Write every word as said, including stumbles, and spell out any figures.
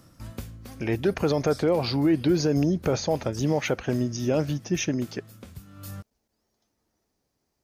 Les deux présentateurs jouaient deux amis passant un dimanche après-midi invité chez Mickey.